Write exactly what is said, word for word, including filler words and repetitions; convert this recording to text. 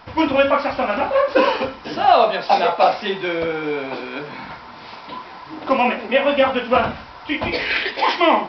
Vous ne trouvez pas que ça ressemble à de la pâte, ça? Ça, bien sûr, on a passé de... Comment, mais, mais regarde-toi. Tu, tu... Franchement.